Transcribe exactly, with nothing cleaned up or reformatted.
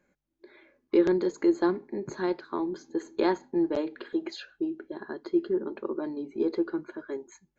Während des gesamten Zeitraums des Ersten Weltkriegs schrieb er Artikel und organisierte Konferenzen.